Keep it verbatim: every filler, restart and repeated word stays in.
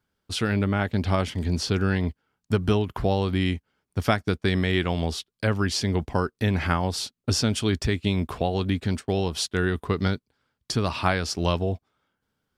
into Macintosh and considering the build quality, the fact that they made almost every single part in-house, essentially taking quality control of stereo equipment to the highest level.